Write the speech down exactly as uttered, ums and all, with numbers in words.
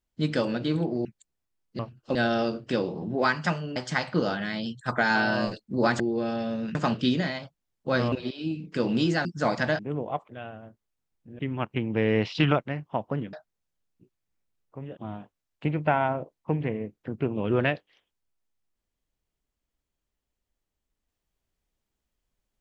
như kiểu mấy cái vụ ờ, kiểu vụ án trong trái cửa này, hoặc là ờ vụ án trong, ờ, trong phòng ký này. Ui, ờ nghĩ kiểu nghĩ ra giỏi thật á. cái bộ óc là phim hoạt hình về suy luận đấy, họ có những công nhận mà khiến chúng ta không thể tưởng tượng nổi luôn đấy.